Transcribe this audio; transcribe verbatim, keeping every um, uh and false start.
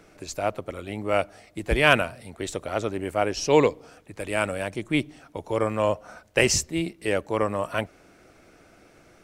Stato per la lingua italiana, in questo caso deve fare solo l'italiano e anche qui occorrono testi e occorrono anche